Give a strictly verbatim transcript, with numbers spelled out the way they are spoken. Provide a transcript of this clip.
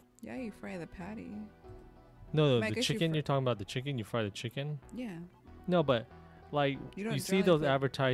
Yeah, you fry the patty. No, no, the chicken. You you're talking about the chicken. You fry the chicken. Yeah. No, but like you, you see those advertisements.